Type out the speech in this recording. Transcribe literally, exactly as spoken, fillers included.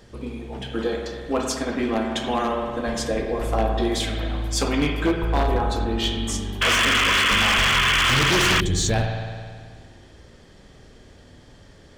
We need to predict what it's going to be like tomorrow, the next day, or five days from now. So we need good quality observations as inputs for model. In addition to set